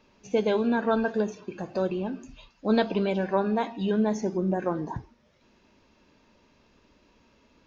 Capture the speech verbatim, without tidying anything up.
Consiste de una ronda clasificatoria, una primera ronda y una segunda ronda.